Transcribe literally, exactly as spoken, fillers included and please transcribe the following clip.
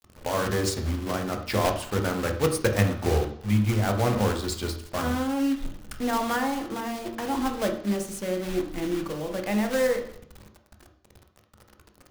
artists and you line up jobs for them? Like, what's the end goal? Do you have one, or is this just fun? Um, no, my, my, I don't have, like, necessarily an end goal. Like, I never,